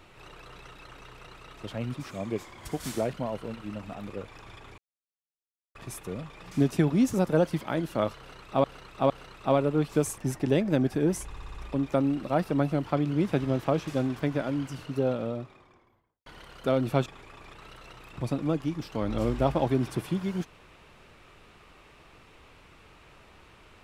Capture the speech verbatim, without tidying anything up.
Wahrscheinlich nicht zuschauen. Wir gucken gleich mal auf irgendwie noch eine andere Piste. In der Theorie ist es halt relativ einfach. Aber, aber, aber dadurch, dass dieses Gelenk in der Mitte ist und dann reicht ja manchmal ein paar Millimeter, die man falsch steht, dann fängt er an, sich wieder äh, da in die falsche. Muss man immer gegensteuern. Aber darf man auch wieder nicht zu viel gegensteuern.